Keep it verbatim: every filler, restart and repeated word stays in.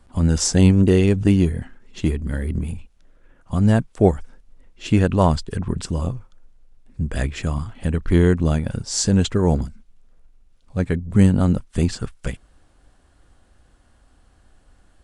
On the same day of the year she had married me. On that fourth she had lost Edward's love, and Bagshaw had appeared like a sinister omen, like a grin on the face of fate.